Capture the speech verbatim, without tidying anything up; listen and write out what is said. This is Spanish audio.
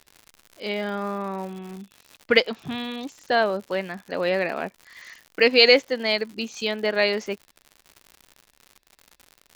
Eh, um, pre- mm, esta está buena, la voy a grabar. ¿Prefieres tener visión de rayos X